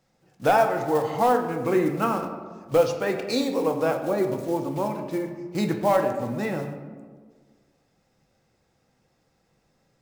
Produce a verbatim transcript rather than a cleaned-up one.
The others were hardened and believed not, but spake evil of that way before the multitude. He departed from them.